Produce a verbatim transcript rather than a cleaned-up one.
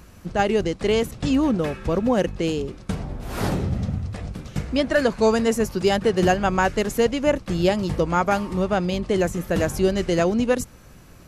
de tres y uno por muerte. Mientras los jóvenes estudiantes del Alma Mater se divertían y tomaban nuevamente las instalaciones de la universidad,